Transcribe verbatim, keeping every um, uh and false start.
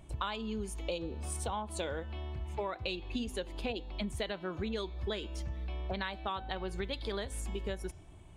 I used a saucer for a piece of cake instead of a real plate. And I thought that was ridiculous because the